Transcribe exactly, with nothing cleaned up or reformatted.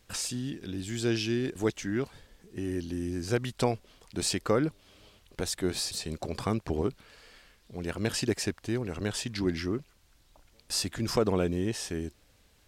Si les usagers voitures et les habitants de ces cols, parce que c'est une contrainte pour eux, on les remercie d'accepter, on les remercie de jouer le jeu. C'est qu'une fois dans l'année, c'est